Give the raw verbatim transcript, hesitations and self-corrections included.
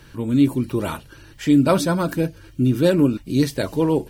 României cultural. Și îmi dau seama că nivelul este acolo